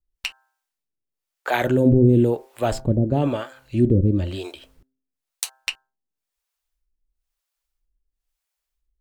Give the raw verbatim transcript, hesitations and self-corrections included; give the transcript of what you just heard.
Kar lombo welo Vasco da Gama yudore Malindi.